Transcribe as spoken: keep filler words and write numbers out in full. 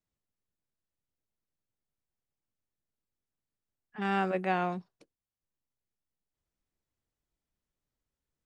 Ah, legal.